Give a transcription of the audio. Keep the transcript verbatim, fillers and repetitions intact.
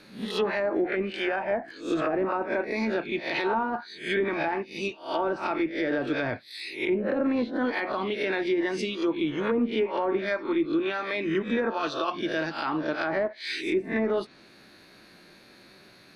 जो है ओपन किया है उस बारे में बात करते हैं, जबकि पहला यूरेनियम बैंक कहीं और स्थापित किया जा चुका है। इंटरनेशनल एटॉमिक एनर्जी एजेंसी जो कि यूएन की एक बॉडी है, पूरी दुनिया में न्यूक्लियर वॉचडॉग की तरह काम करता है। इसने दोस्तों